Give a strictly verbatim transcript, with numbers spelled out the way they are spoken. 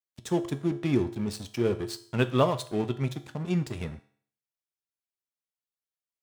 He talked a good deal to Missus Jervis, and at last ordered me to come in to him.